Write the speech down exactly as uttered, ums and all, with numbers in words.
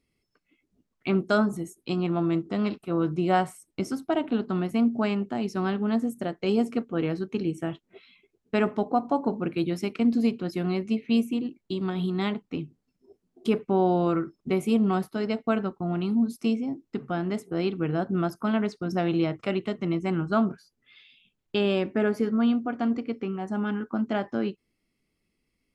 Entonces, en el momento en el que vos digas, eso es para que lo tomes en cuenta y son algunas estrategias que podrías utilizar, pero poco a poco, porque yo sé que en tu situación es difícil imaginarte que por decir no estoy de acuerdo con una injusticia, te puedan despedir, ¿verdad? Más con la responsabilidad que ahorita tenés en los hombros. Eh, pero sí es muy importante que tengas a mano el contrato y